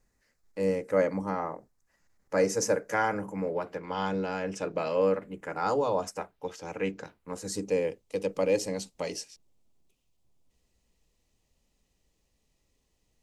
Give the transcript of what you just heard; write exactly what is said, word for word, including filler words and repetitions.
eh, que vayamos a países cercanos como Guatemala, El Salvador, Nicaragua o hasta Costa Rica. No sé si te, qué te parecen esos países.